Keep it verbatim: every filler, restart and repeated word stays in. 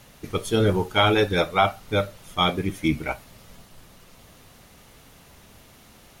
Partecipazione vocale del rapper Fabri Fibra.